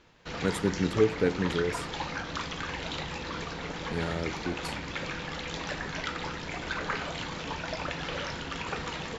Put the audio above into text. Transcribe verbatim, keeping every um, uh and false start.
Meinst du mit, mit Hochbetten und sowas? Ja, gut.